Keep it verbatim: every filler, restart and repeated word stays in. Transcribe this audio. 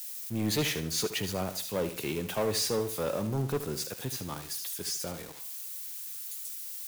Musicians such as Art Blakey and Horace Silver, among others, epitomised this style.